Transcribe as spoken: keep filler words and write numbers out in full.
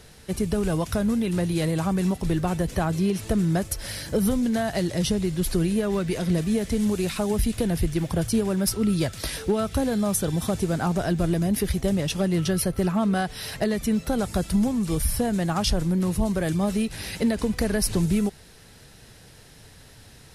الدولة وقانون المالية للعام المقبل بعد التعديل تمت ضمن الأجال الدستورية وبأغلبية مريحة وفي كنف الديمقراطية والمسؤولية. وقال الناصر مخاطبا أعضاء البرلمان في ختام أشغال الجلسة العامة التي انطلقت منذ الثامن عشر من نوفمبر الماضي: إنكم كرستم بم